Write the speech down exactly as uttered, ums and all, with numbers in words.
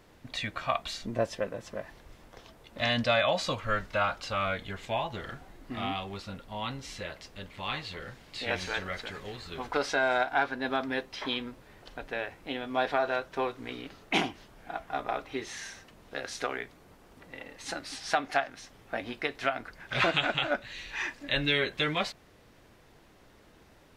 two cups. That's right, that's right. And I also heard that uh, your father mm-hmm. uh, was an on-set advisor to yes, right, director right. Ozu. Of course, uh, I've never met him, but uh, anyway, my father told me about his uh, story uh, some, sometimes when he get drunk. And there, there must